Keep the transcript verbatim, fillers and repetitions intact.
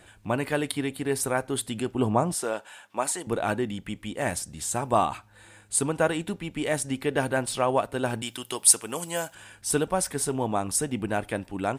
manakala kira-kira seratus tiga puluh mangsa masih berada di P P S di Sabah. Sementara itu, P P S di Kedah dan Sarawak telah ditutup sepenuhnya selepas kesemua mangsa dibenarkan pulang